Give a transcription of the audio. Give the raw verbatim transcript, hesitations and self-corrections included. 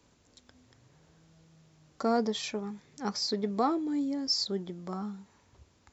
кадышева ах судьба моя судьба